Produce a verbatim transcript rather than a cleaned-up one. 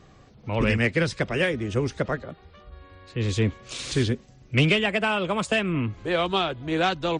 Molt bé. Dimecres cap allà i dijous cap acá. Sí, sí, sí. Sí, sí. Minguella, què tal? Com estem? Bé, home, admirat del